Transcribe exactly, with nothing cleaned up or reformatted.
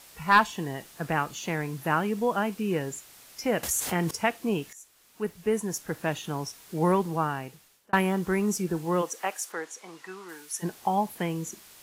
passionate about sharing valuable ideas, tips, and techniques with business professionals worldwide. Diane brings you the world's experts and gurus in all things